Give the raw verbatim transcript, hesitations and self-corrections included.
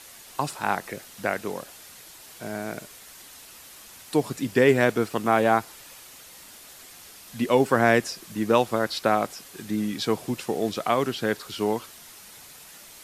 afhaken daardoor. Uh, toch het idee hebben van, nou ja, die overheid, die welvaartsstaat, die zo goed voor onze ouders heeft gezorgd,